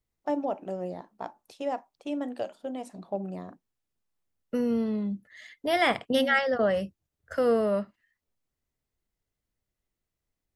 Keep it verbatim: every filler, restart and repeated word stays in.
ไปหมดเลยอะแบบที่แบบที่มันเกิดขึ้นในสังคมเนี้ยอืมนี่แหละอืมง่ายๆเลยคือ